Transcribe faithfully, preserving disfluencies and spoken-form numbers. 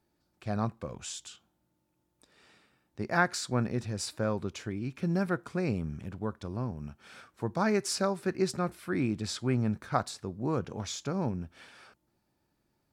cannot boast. The axe, when it has felled a tree, can never claim it worked alone, for by itself it is not free to swing and cut the wood or stone.